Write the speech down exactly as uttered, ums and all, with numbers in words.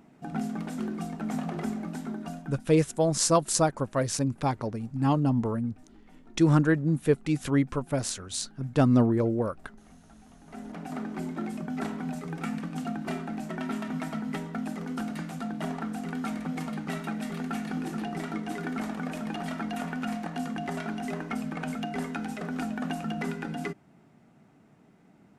The faithful, self-sacrificing faculty, now numbering two hundred fifty-three professors, have done the real work.